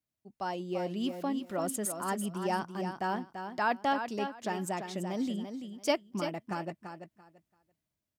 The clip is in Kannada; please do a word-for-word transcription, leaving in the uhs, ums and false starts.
ರೂಪಾಯಿಯ ರೀಫಂಡ್ ಪ್ರಾಸೆಸ್ ಆಗಿದೆಯಾ ಅಂತ ಟಾಟಾಕ್ಲಿಕ್ ಟ್ರಾನ್ಸಾಕ್ಷನ್ನಲ್ಲಿ ಚೆಕ್ ಮಾಡಕ್ಕಾಗತ್ತಾ?